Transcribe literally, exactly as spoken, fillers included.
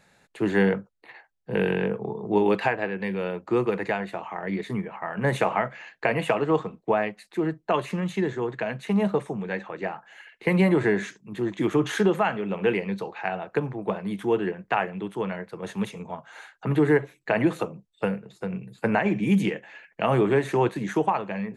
就是呃，我我我太太的那个哥哥，他家的小孩儿也是女孩儿，那小孩儿感觉小的时候很乖，就是到青春期的时候，就感觉天天和父母在吵架，天天就是就是有时候吃了饭就冷着脸就走开了，更不管一桌的人，大人都坐那儿怎么什么情况，他们就是感觉很很很很难以理解，然后有些时候自己说话都感觉